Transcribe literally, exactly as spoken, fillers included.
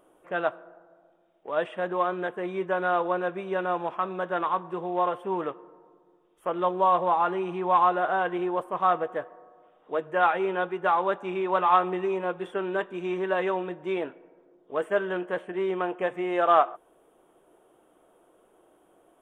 له، وأشهد أن سيدنا ونبينا محمدًا عبده ورسوله صلى الله عليه وعلى آله وصحابته والداعين بدعوته والعاملين بسنته إلى يوم الدين، وسلم تسليمًا كثيرًا.